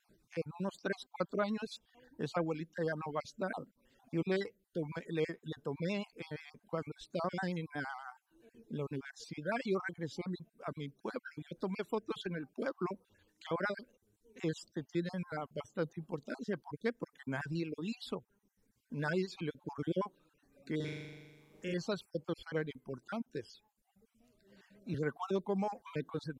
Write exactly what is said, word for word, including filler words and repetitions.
en unos tres, cuatro años esa abuelita ya no va a estar. Yo le tomé, le, le tomé eh, cuando estaba en la, la universidad, yo regresé a mi, a mi pueblo, yo tomé fotos en el pueblo que ahora este, tienen la, bastante importancia. ¿Por qué? Porque nadie lo hizo, nadie se le ocurrió que esas fotos eran importantes. Y recuerdo cómo me concentré